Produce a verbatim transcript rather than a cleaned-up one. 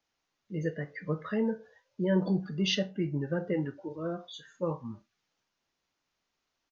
Les attaques reprennent et un groupe d'échappés d'une vingtaine de coureurs se forme.